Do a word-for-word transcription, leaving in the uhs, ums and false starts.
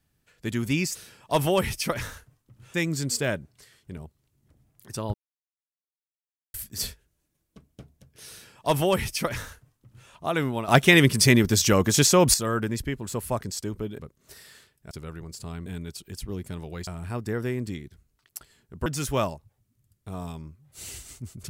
They do these. Avoid try things instead. You know, it's all. Avoid try. I don't even want to. I can't even continue with this joke. It's just so absurd, and these people are so fucking stupid. But that's of everyone's time, and it's it's really kind of a waste. Uh, how dare they, indeed? Birds as well. Um.